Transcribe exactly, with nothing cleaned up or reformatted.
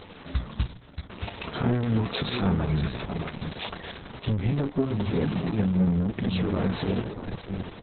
Time zusammen. Im Hintergrund werden die mögliche Weise